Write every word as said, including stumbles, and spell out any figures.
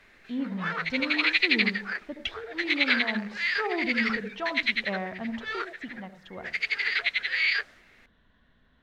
Even dinner ensued, the two green young men strolled in with a jaunty air and took his seat next to us.